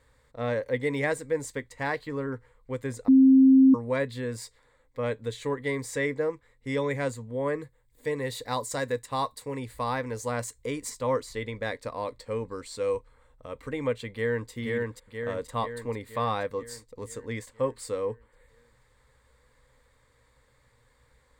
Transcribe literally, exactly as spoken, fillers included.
Uh, again, he hasn't been spectacular with his wedges, but the short game saved him. He only has one finish outside the top twenty-five in his last eight starts dating back to October, so uh, pretty much a guaranteed, guaranteed uh, top guaranteed, twenty-five. Guaranteed, let's let's at least hope so.